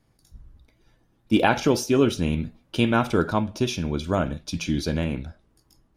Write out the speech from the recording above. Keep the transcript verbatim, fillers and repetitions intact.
The actual Steelers name came after a competition was run to choose a name.